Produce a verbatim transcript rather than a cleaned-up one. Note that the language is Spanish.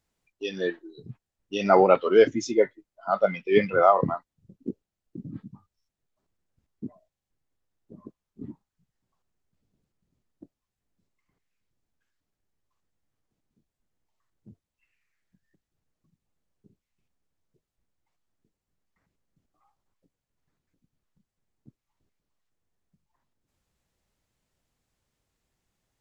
y en el, y en laboratorio de física, que ajá, también te vi enredado, hermano.